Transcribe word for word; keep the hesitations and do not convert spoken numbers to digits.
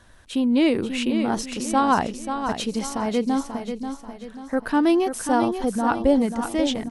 She knew she, she knew must she decide, must decide, but she decided nothing. Her coming itself had not been a decision.